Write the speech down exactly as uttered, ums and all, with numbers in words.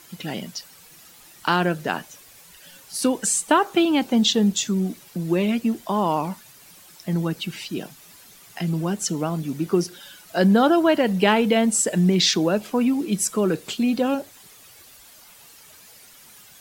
the client out of that. So start paying attention to where you are and what you feel and what's around you. Because another way that guidance may show up for you, it's called a clear,